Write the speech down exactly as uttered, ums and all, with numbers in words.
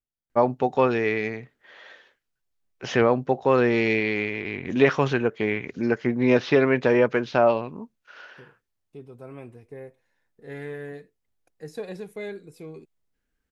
va un poco de, se va un poco de lejos de lo que, lo que inicialmente había pensado, ¿no? Sí, sí, totalmente. Es que eh, eso, eso fue el- su